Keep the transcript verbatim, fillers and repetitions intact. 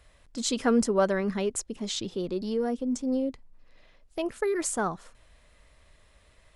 Did she come to Wuthering Heights because she hated you? I continued. Think for yourself.